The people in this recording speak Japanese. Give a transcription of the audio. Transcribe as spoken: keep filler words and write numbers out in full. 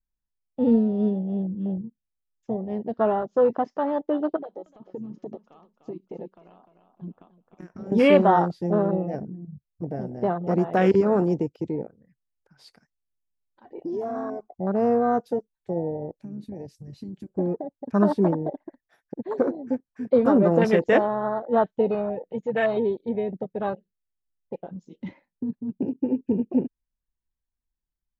うんうんうんうん。そうね。だから、そういう菓子館やってるとこだとスタッフの人とかついてるから、なんか、安言えば、心安う心だよん、ね。だよね。やってはもやりたいらえる。ようにできるよね。確かあるに。いやよな。ー、これはちょっと楽しみですね。進捗、楽しみに。今どんどめちゃめちん教えて。ゃやってる一大イベントプランって感じ。